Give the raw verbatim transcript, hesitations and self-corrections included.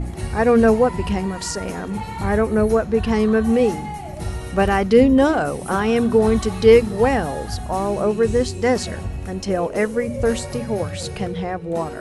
I don't know what became of Sam. I don't know what became of me. But I do know I am going to dig wells all over this desert until every thirsty horse can have water.